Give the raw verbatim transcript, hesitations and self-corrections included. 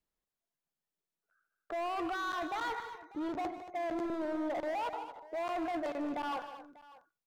போகாத இடத்திலே போக வேண்டாம்.